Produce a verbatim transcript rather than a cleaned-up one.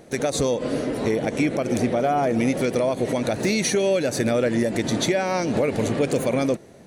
En este caso, eh, aquí participará el ministro de Trabajo Juan Castillo, la senadora Lilian Quechichián, bueno, por supuesto Fernando